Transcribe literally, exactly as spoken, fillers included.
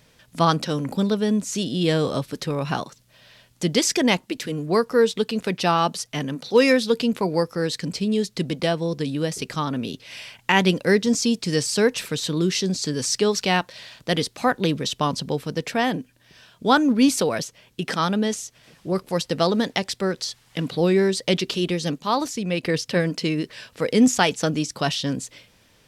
Von Toon Quinlivan, C E O of Futuro Health. The disconnect between workers looking for jobs and employers looking for workers continues to bedevil the U S economy, adding urgency to the search for solutions to the skills gap that is partly responsible for the trend. One resource economists, workforce development experts, employers, educators, and policymakers turn to for insights on these questions